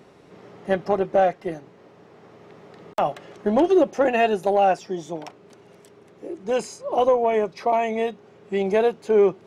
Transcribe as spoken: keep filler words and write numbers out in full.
and put it back in. Now, removing the print head is the last resort. This other way of trying it, if you can get it to